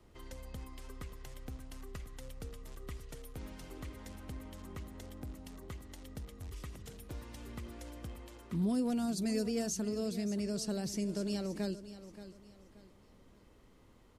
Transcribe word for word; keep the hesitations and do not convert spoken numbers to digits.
Muy buenos mediodías, saludos, bienvenidos a la sintonía local.